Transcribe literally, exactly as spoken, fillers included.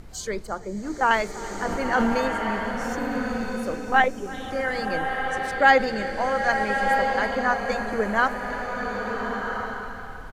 Straight Talking. You guys have been amazing. You've been seeing, so liking, sharing, and subscribing, and all of that amazing stuff. I cannot thank you enough.